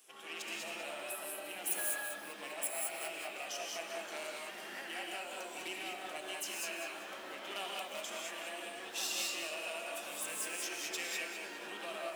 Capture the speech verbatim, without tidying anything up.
Cultura